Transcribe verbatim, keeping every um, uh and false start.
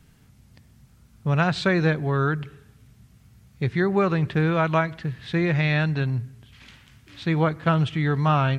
When I say that word, if you're willing to, I'd like to see a hand and see what comes to your mind.